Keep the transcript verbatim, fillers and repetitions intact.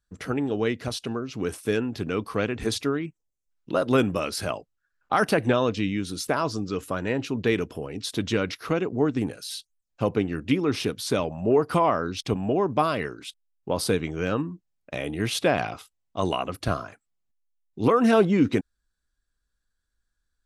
turning away customers with thin to no credit history? Let LendBuzz help. Our technology uses thousands of financial data points to judge creditworthiness, helping your dealership sell more cars to more buyers while saving them and your staff a lot of time. Learn how you can